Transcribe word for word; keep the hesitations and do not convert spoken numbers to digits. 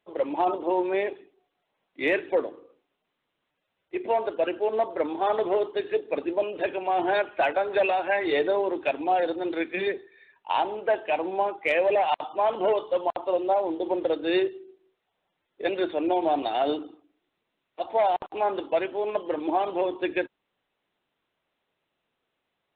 பிரம்மானுபவமே ஏற்படும். இப்போ அந்த பரிபூர்ண பிரம்மானுபவத்துக்கு பிரதிபந்தகமாக தடங்கலாக ஏதோ ஒரு கர்மா இருந்துருக்கு. அந்த கர்மா கேவல ஆத்மானுபவத்தை மாத்திரம்தான் உண்டு பண்றது என்று சொன்னோமானால் அப்போ ஆத்மா அந்த பரிபூர்ண பிரம்மானுபவத்துக்கு